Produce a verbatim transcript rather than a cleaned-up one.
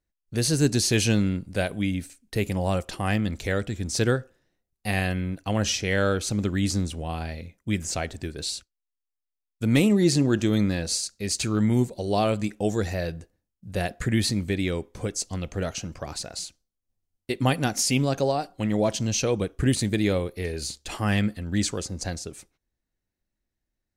This is a decision that we've taken a lot of time and care to consider, and I want to share some of the reasons why we decided to do this. The main reason we're doing this is to remove a lot of the overhead that producing video puts on the production process. It might not seem like a lot when you're watching the show, but producing video is time and resource intensive.